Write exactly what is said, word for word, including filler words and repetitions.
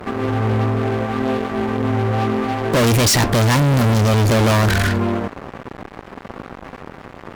Voy desapegándome del dolor.